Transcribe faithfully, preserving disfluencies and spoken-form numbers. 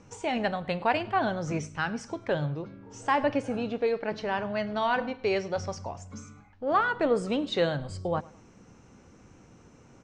Se você ainda não tem quarenta anos e está me escutando, saiba que esse vídeo veio para tirar um enorme peso das suas costas. Lá pelos vinte anos, ou